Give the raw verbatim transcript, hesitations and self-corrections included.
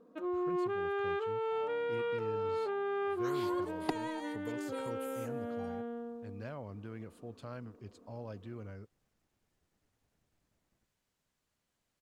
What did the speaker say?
principle of coaching. It is very powerful for both the coach and the client. And now I'm doing it full time. It's all I do, and I